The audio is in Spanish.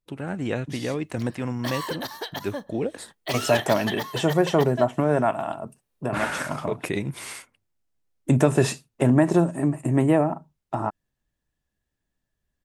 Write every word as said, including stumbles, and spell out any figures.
natural y has pillado y te has metido en un metro de oscuras. Exactamente. Eso fue sobre las nueve de la, de la noche, más o menos. Ok. Entonces, el metro em- me lleva a